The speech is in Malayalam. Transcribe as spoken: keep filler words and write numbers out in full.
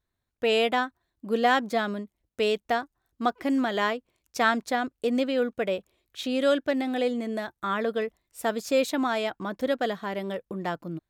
പേട, ഗുലാബ് ജാമുൻ, പേത്ത, മഖൻ മലായ്, ചാംചാം എന്നിവയുൾപ്പെടെ ക്ഷീരോൽപ്പന്നങ്ങളിൽ നിന്ന് ആളുകൾ സവിശേഷമായ മധുരപലഹാരങ്ങൾ ഉണ്ടാക്കുന്നു.